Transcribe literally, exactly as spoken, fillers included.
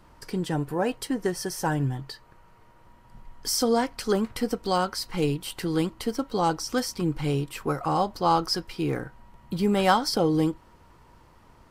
can jump right to this assignment. Select Link to the Blogs page to link to the Blogs listing page where all blogs appear. You may also link